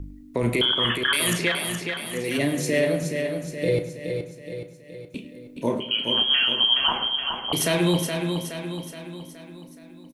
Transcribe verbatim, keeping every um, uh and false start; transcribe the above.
porque porque creencias deberían ser, ser, ser, ser, ser por, por, por, es algo, es algo, es algo, es algo, es algo.